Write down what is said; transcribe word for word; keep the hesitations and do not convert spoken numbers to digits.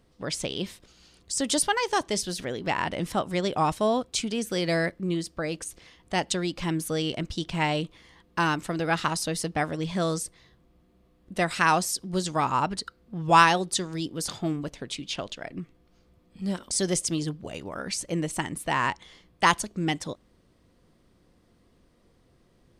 were safe. So just when I thought this was really bad and felt really awful, two days later, news breaks that Dorit Kemsley and P K um, from the Real Housewives of Beverly Hills, their house was robbed while Dorit was home with her two children. No. So this to me is way worse in the sense that that's like mental.